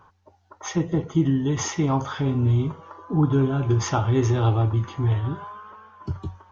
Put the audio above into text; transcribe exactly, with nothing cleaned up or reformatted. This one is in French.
S'était-il laissé entraîner au-delà de sa réserve habituelle?